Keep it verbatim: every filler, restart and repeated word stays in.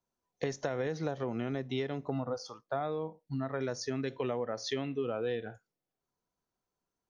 Esta vez las reuniones dieron como resultado una relación de colaboración duradera.